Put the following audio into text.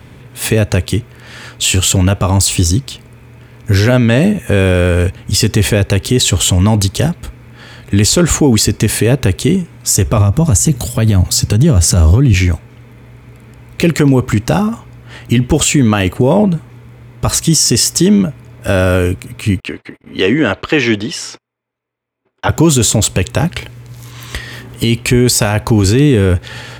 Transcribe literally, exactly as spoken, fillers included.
fait attaquer sur son apparence physique. Jamais euh, il s'était fait attaquer sur son handicap. Les seules fois où il s'était fait attaquer, c'est par rapport à ses croyances, c'est-à-dire à sa religion. Quelques mois plus tard, il poursuit Mike Ward parce qu'il s'estime euh, qu'il y a eu un préjudice à cause de son spectacle et que ça a causé euh,